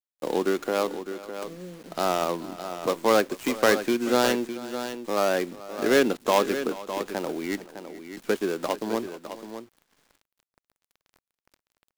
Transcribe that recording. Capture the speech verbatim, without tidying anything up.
the older crowd. Um, but for like the Street Fighter two designs, like they're very nostalgic, but they're kind of weird, especially the Dalton one.